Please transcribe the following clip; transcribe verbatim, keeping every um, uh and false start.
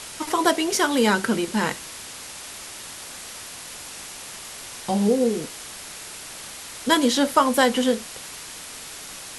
放在冰箱里啊，可丽派。哦，那你是放在就是